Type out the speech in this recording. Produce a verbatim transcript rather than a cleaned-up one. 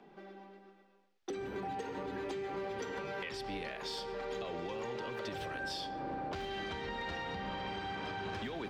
S B S, a world of difference. You're with